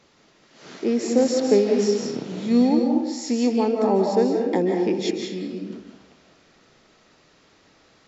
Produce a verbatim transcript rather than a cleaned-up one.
Acer space U C one thousand and H P.